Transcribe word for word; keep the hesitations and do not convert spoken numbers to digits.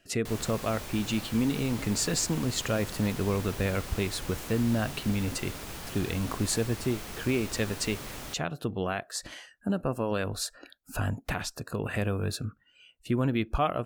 the tabletop R P G community and consistently strive to make the world a better place within that community through inclusivity, creativity, charitable acts, and above all else, fantastical heroism. If you want to be part of